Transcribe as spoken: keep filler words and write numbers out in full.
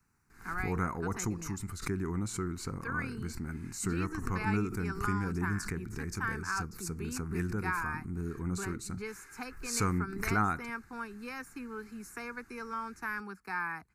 Right, hvor der er over to tusind forskellige undersøgelser, Three, og hvis man søger Jesus på PubMed, den primære lægevidenskabelige database, så, så, så vælter det frem med undersøgelser, som klart